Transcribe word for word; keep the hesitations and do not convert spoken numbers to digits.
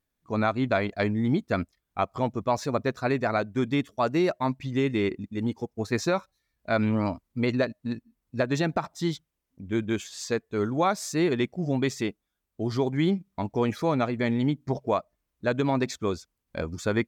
qu'on arrive à, à une limite. Après, on peut penser, on va peut-être aller vers la deux D, trois D, empiler les, les microprocesseurs. Euh, mais la, la deuxième partie de, de cette loi, c'est les coûts vont baisser. Aujourd'hui, encore une fois, on arrive à une limite. Pourquoi ? La demande explose. Euh, vous savez